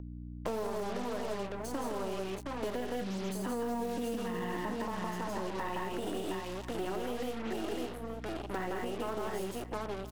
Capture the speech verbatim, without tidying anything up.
Ôi đúng rồi, cái đợt sau khi mà tao học xong rồi bài bị béo lên lên bài bị to đấy,